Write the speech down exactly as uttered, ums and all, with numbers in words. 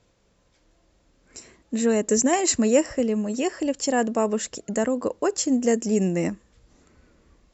джой а ты знаешь мы ехали мы ехали вчера от бабушки и дорога очень для длинные